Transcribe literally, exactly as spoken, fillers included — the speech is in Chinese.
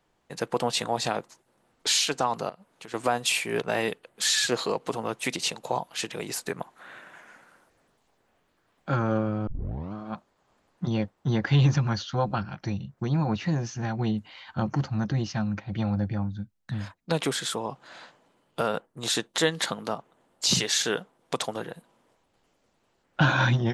在不同情况下适当的就是弯曲来适合不同的具体情况，是这个意思对吗？呃，也也可以这么说吧。对，我因为我确实是在为呃不同的对象改变我的标准。嗯。那就是说，呃，你是真诚的歧视不同的人。啊，也